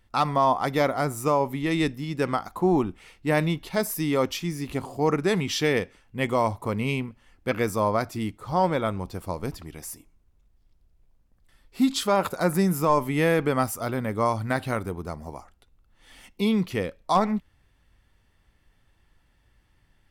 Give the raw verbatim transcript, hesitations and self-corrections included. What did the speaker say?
اما اگر از زاویه دید مأکول، یعنی کسی یا چیزی که خورده میشه، نگاه کنیم، به قضاوتی کاملا متفاوت میرسیم. هیچ وقت از این زاویه به مسئله نگاه نکرده بودم هاوارد. این که آن